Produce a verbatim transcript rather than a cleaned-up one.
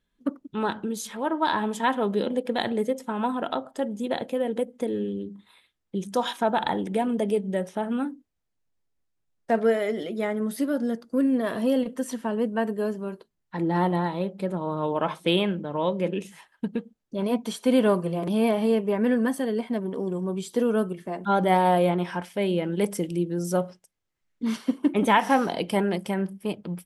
ما مش حوار بقى، أنا مش عارفة، وبيقول لك بقى اللي تدفع مهر اكتر دي بقى كده البت ال- التحفة بقى الجامدة جدا، فاهمة؟ طب يعني مصيبة لا تكون هي اللي بتصرف على البيت بعد الجواز برضو. قال لا لا عيب كده، هو هو راح فين ده راجل. يعني هي بتشتري راجل، يعني هي هي بيعملوا المثل اللي احنا بنقوله، هما بيشتروا راجل فعلا. اه ده يعني حرفيا literally بالظبط. انت عارفة م- كان كان في